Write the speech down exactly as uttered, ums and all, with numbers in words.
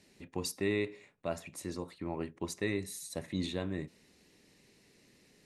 riposter, par la suite ces autres qui vont riposter, ça finit jamais.